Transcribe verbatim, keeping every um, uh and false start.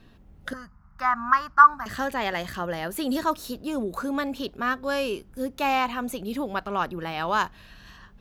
คือแกไม่ต้องไปเข้าใจอะไรเขาแล้วสิ่งที่เขาคิดอยู่คือมันผิดมากเว้ยคือแกทำสิ่งที่ถูกมาตลอดอยู่แล้วอะ